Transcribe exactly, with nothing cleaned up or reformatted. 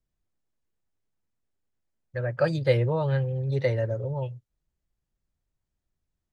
Rồi bạn có duy trì đúng không? Anh duy trì là được đúng không?